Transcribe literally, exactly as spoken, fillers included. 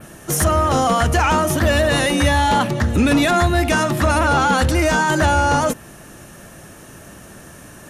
صوت عصرية من يوم قفات ليالي